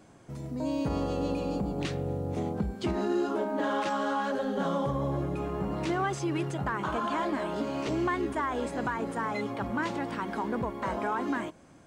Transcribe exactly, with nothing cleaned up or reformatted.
Me, you are not alone. ไม่ว่าชีวิตจะต่างกันแค่ไหนมั่นใจสบายใจกับมาตรฐานของระบบแปดร้อยใหม่